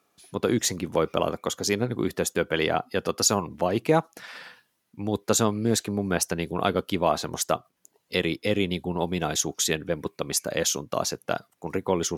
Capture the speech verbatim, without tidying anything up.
mutta yksinkin voi pelata, koska siinä on niin kuin yhteistyöpeli, ja, ja totta, se on vaikea, mutta se on myöskin mun mielestä niin kuin aika kivaa semmoista eri, eri niin kuin ominaisuuksien vemputtamista ees sun taas, että kun rikollisuus